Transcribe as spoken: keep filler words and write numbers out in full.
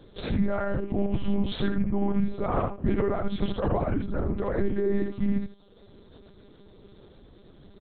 Se há recursos, servidores a melhorar seus trabalhos, dando a ele que